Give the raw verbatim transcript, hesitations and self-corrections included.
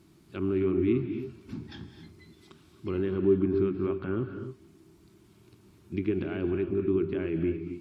am na yoon wi bu la neexee booy bind suratul Waqi'a diggante aaya bu nekk nga dugal ci aaya bi